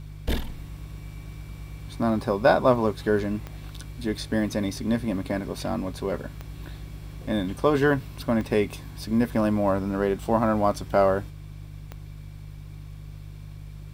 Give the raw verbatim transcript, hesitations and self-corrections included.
It's not until that level of excursion that you experience any significant mechanical sound whatsoever. In an enclosure, it's going to take significantly more than the rated four hundred watts of power